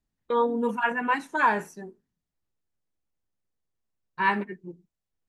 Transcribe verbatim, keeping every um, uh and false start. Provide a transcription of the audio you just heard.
Então, no vaso é mais fácil. Ai, meu Deus.